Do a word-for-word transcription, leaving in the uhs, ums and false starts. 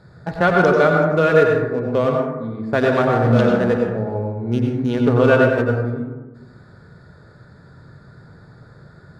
Allá, pero acá mil dólares es un montón y sale más de mil dólares, sale como mil quinientos dólares, algo así.